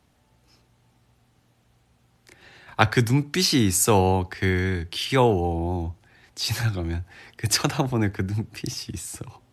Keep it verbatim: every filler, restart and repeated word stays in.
아, 그 눈빛이 있어. 그 귀여워. 지나가면 그 쳐다보는 그 눈빛이 있어.